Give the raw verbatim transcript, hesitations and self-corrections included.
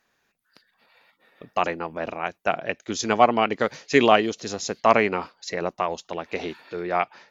tarinan verran, että, että kyllä siinä varmaan niin kuin, sillä lailla justiinsa se tarina siellä taustalla kehittyy ja